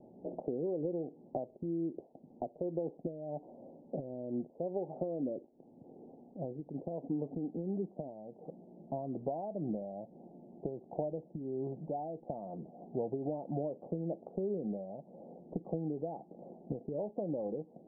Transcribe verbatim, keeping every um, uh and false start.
Here, a little, a few, a turbo snail, and several hermits. As you can tell from looking in the tank, on the bottom there, there's quite a few diatoms. Well, we want more cleanup crew in there to clean it up. And if you also notice,